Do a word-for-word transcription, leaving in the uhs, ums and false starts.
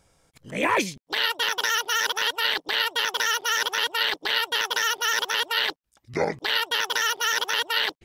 Liège!